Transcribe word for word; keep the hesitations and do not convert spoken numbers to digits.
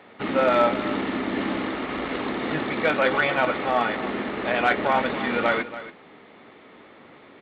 Uh, just because I ran out of time, and I promised you that I would.